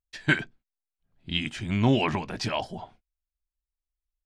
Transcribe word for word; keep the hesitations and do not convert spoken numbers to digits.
哼，一群懦弱的家伙。